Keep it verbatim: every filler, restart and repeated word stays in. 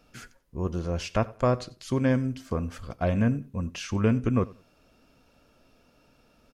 wurde das Stadtbad zunehmend von Vereinen und Schulen benutzt.